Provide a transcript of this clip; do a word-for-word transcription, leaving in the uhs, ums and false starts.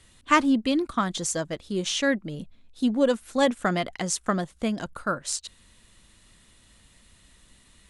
Had he been conscious of it, he assured me, he would have fled from it as from a thing accursed.